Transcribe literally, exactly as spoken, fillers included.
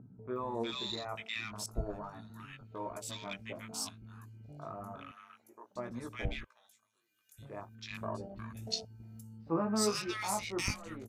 fill the gap in that pole line. So I think I'm set now. Uh, find your pole. Yeah, probably. So then there was the after party.